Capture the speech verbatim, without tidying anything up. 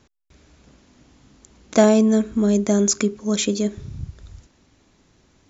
тайна майданской площади